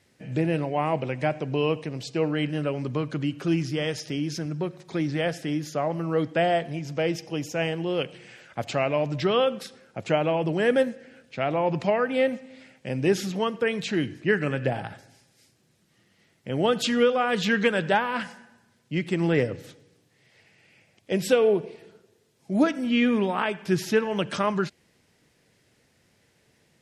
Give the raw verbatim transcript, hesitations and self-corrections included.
Been in a while, but I got the book and I'm still reading it on the book of Ecclesiastes. And the book of Ecclesiastes, Solomon wrote that, and he's basically saying, look, I've tried all the drugs, I've tried all the women, tried all the partying, and this is one thing true, you're going to die. And once you realize you're going to die, you can live. And so, wouldn't you like to sit on a conversation